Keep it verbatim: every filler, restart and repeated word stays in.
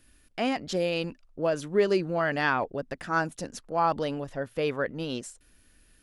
Aunt Jane was really worn out with the constant squabbling with her favorite niece.